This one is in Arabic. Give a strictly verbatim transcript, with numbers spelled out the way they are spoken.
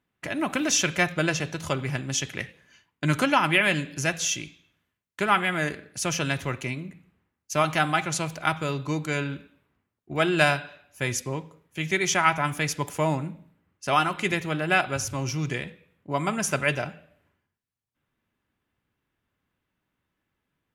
كأنه كل الشركات بلشت تدخل بهالمشكلة، إنه كله عم يعمل ذات الشيء، كله عم يعمل سوشيال نتوركينج، سواء كان مايكروسوفت، أبل، جوجل ولا فيسبوك. في كتير إشاعات عن فيسبوك فون، سواء أكدت ولا لا بس موجودة وما بنستبعدها.